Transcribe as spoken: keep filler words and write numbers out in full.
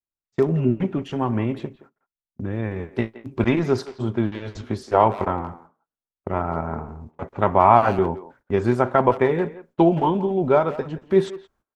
muito ultimamente, né? Tem empresas que usam inteligência artificial para trabalho, e às vezes acaba até tomando o lugar até de pessoas